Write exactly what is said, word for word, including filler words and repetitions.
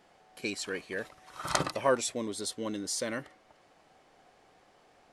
case right here. The hardest one was this one in the center.